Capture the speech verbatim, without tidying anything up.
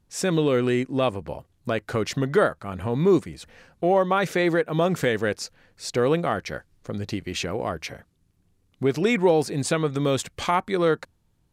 similarly lovable, like Coach McGurk on Home Movies, or my favorite among favorites, Sterling Archer from the T V show Archer. With lead roles in some of the most popular